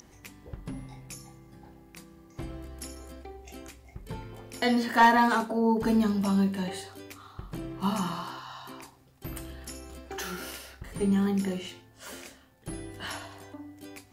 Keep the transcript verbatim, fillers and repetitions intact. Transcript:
Dan sekarang aku kenyang banget guys. Ah, aduh, kekenyangan guys.